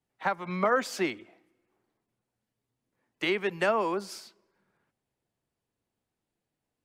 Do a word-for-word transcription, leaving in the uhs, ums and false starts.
have mercy. David knows